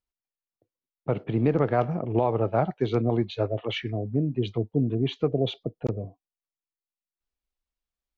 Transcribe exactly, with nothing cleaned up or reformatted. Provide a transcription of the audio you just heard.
Per primera vegada, l'obra d'art és analitzada racionalment des del punt de vista de l'espectador.